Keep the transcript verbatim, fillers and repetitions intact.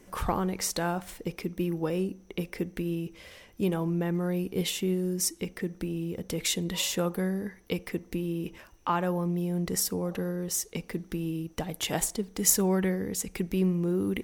chronic stuff. It could be weight. It could be, you know, memory issues. It could be addiction to sugar. It could be autoimmune disorders. It could be digestive disorders. It could be mood